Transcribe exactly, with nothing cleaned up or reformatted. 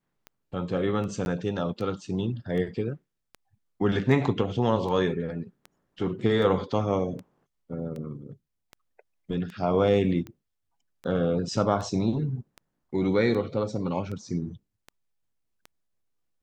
كان تقريبا سنتين او ثلاث سنين حاجه كده. والاتنين كنت رحتهم وانا صغير يعني. تركيا رحتها آه، من حوالي آه، سبع سنين. ودبي رحتها مثلا من عشر سنين.